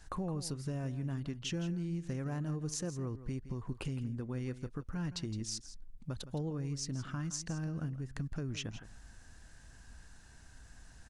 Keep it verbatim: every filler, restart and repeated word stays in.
course of their united journey, they ran over several people who came in the way of the proprieties, but always in a high style and with composure.